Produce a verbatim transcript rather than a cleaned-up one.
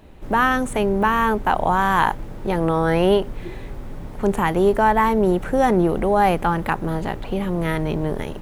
บ้างเซ็งบ้างแต่ว่าอย่างน้อยคุณสาลี่ก็ได้มีเพื่อนอยู่ด้วยตอนกลับมาจากที่ทำงานเหนื่อย